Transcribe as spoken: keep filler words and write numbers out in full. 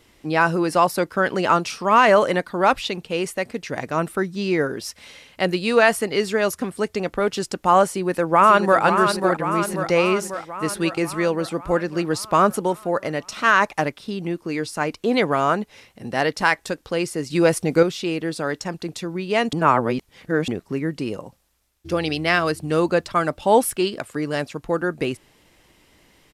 Netanyahu is also currently on trial in a corruption case that could drag on for years. And the U S and Israel's conflicting approaches to policy with Iran were underscored in recent days. This week, Israel was reportedly responsible for an attack at a key nuclear site in Iran. And that attack took place as U S negotiators are attempting to re-enter her nuclear deal. Joining me now is Noga Tarnopolsky, a freelance reporter based